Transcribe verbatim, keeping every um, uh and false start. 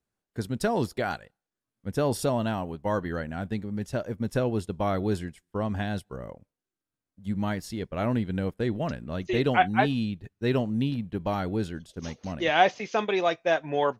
because Mattel's got it. Mattel's selling out with Barbie right now. I think if Mattel, if Mattel was to buy Wizards from Hasbro, you might see it, but I don't even know if they want it. Like see, they don't I, need I, they don't need to buy Wizards to make money. Yeah, I see somebody like that more